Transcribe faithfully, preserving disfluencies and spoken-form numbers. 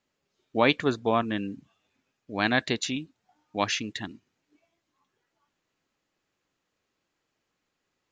White was born in Wenatchee, Washington.